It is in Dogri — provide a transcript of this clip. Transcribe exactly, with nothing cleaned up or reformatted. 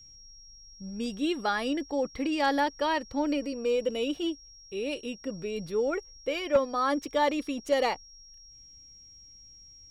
मिगी वाइन कोठड़ी आह्‌ला घर थ्होने दी मेद नेईं ही एह् इक बेजोड़ ते रोमांचकारी फीचर ऐ!